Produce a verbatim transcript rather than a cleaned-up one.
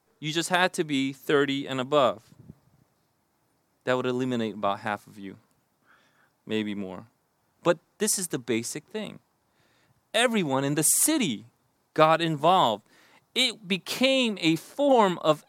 You just had to be thirty and above. That would eliminate about half of you, maybe more. But this is the basic thing. Everyone in the city got involved. It became a form of